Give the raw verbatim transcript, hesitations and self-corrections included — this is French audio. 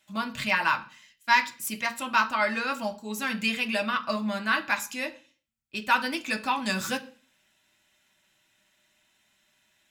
hormones préalables. Fait que ces perturbateurs-là vont causer un dérèglement hormonal parce que, étant donné que le corps ne